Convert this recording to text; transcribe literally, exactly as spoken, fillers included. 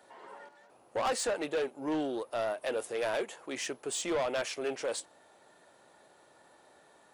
Well, I certainly don't rule uh, anything out. We should pursue our national interest